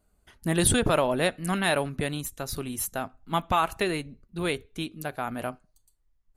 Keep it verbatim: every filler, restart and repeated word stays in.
Nelle sue parole, non era un pianista solista, ma parte dei duetti da camera.